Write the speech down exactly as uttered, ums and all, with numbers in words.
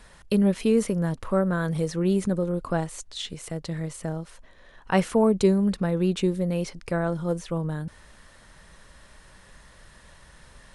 In refusing that poor man his reasonable request, she said to herself, I foredoomed my rejuvenated girlhood's romance.